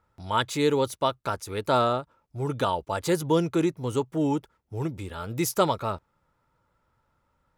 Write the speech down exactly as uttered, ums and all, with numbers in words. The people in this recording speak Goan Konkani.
माचयेर वचपाक कांचवेता म्हूण गावपाचेंच बंद करीत म्हजो पूत म्हूण भिरांत दिसता म्हाका.